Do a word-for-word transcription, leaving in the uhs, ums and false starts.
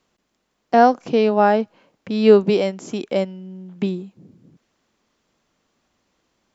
L K Y P U B and C N B